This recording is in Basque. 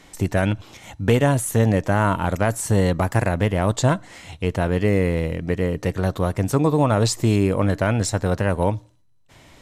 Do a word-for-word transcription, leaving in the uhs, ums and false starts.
Zitan, bera zen eta ardatz bakarra bere ahotsa eta bere, bere teklatuak. Entzongo dugun abesti honetan, esate baterako,